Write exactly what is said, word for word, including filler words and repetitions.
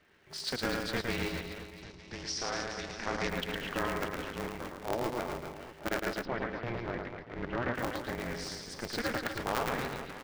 All of them. But at this point, I feel like the majority of our study is considered a commodity.